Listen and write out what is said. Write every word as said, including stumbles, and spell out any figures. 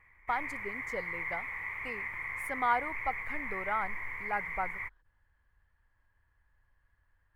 ਪੰਜ ਦਿਨ ਚੱਲੇਗਾ ਤੇ ਸਮਾਰੋਹ ਭਖਣ ਦੌਰਾਨ ਲਗਭਗ